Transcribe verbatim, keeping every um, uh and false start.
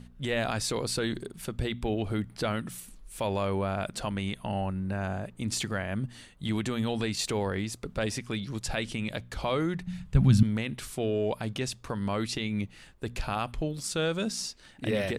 Yeah, I saw. So for people who don't f- follow uh, Tommy on uh, Instagram, you were doing all these stories, but basically you were taking a code that was meant for, I guess, promoting the carpool service, and yeah. you